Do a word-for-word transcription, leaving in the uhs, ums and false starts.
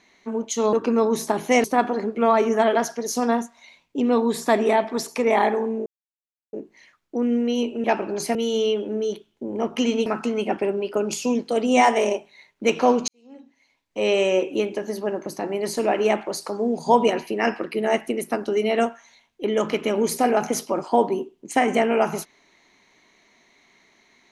mucho lo que me gusta hacer. Me gusta, por ejemplo, ayudar a las personas y me gustaría pues crear un, un mi, ya porque no sea mi, mi no clínica, clínica, pero mi consultoría de, de coaching. Eh, y entonces, bueno, pues también eso lo haría pues como un hobby al final, porque una vez tienes tanto dinero, lo que te gusta lo haces por hobby, ¿sabes? Ya no lo haces